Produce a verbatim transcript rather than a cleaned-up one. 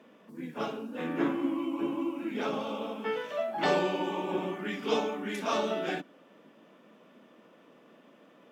Hallelujah. Glory, glory, hallelujah.